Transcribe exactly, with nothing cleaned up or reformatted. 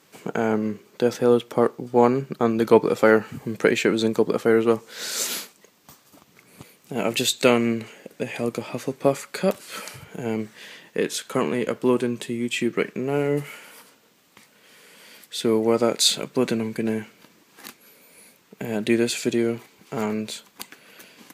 um, Death Halos Part one and the Goblet of Fire. I'm pretty sure it was in Goblet of Fire as well. Uh, I've just done the Helga Hufflepuff Cup. Um, it's currently uploading to YouTube right now. So while that's uploading, I'm gonna uh, do this video and